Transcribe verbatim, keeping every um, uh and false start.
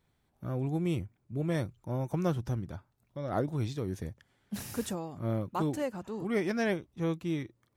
어, 울금이 몸에 어, 겁나 좋답니다. 그건 알고 계시죠 요새? 그쵸. 어, 마트에 그, 가도 우리 옛날에 저기